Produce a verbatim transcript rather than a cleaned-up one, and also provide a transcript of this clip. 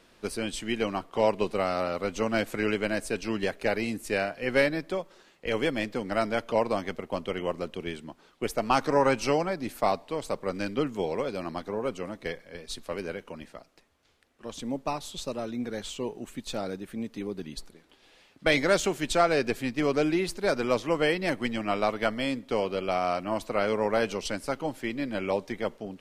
Protezione civile è un accordo tra Regione Friuli Venezia Giulia, Carinzia e Veneto e ovviamente un grande accordo anche per quanto riguarda il turismo. Questa macro regione di fatto sta prendendo il volo ed è una macro regione che eh, si fa vedere con i fatti. Il prossimo passo sarà l'ingresso ufficiale definitivo dell'Istria. Beh, ingresso ufficiale e definitivo dell'Istria, della Slovenia, quindi un allargamento della nostra Euroregio senza confini nell'ottica appunto